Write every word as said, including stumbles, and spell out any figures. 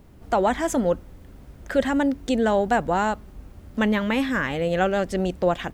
แต่ว่าถ้าสมมติคือถ้ามันกินแล้วแบบว่ามันยังไม่หายอะไรเงี้ยเราเราจะมีตัวถัด